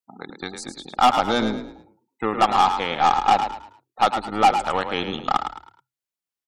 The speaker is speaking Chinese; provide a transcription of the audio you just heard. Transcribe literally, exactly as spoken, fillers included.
这件事情啊，反正就让他黑啊，啊他就是烂才会黑你嘛。